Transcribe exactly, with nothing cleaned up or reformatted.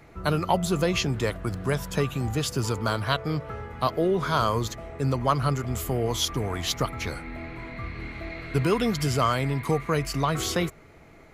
and an observation deck with breathtaking vistas of Manhattan are all housed in the one hundred four story structure. The building's design incorporates life safety